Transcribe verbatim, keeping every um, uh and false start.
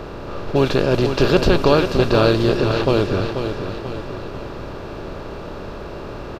holte er die dritte Goldmedaille in Folge.